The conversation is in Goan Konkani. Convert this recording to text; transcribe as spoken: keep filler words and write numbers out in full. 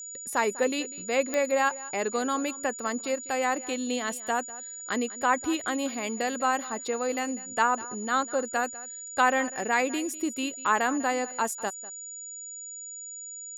सायकली वेगवेगळ्या एर्गोनॉमिक तत्वांचेर तयार केल्लीं आसतात आनी काठी आनी हँडलबार हांचे वयल्यान दाब ना करतात कारण रायडिंग स्थिती आरामदायक आसता.